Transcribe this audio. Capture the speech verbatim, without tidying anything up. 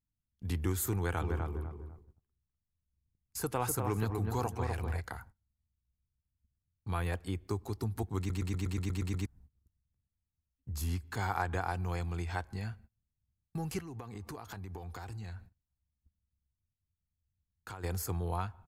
di dusun Weralu. Setelah sebelumnya kugorok leher mereka. Mayat itu kutumpuk begigigigigigigigigig. Jika ada Ano yang melihatnya, mungkin lubang itu akan dibongkarnya. Kalian semua